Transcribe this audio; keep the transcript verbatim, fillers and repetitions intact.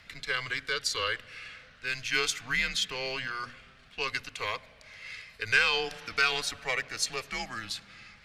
contaminate that side, then just reinstall your plug at the top. And now the balance of product that's left over is